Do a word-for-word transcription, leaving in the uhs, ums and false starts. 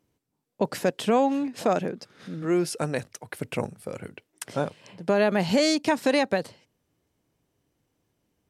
Och för trång förhud. Mm. Bruce Arnett och för trång förhud. Ja. Det börjar med hej kafferepet.